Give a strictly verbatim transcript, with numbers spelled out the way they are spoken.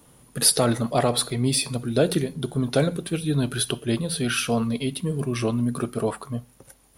Представленном арабской миссией наблюдатели документально подтверждены преступления, совершенные этими вооруженными группировками.